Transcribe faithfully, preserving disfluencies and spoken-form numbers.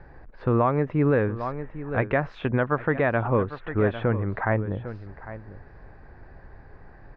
So long as he lives, a guest should never forget a host who has shown him kindness.